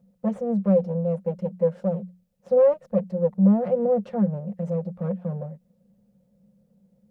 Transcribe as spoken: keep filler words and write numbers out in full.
Lessons brighten as they take their flight, so I expect to look more and more charming as I depart homeward.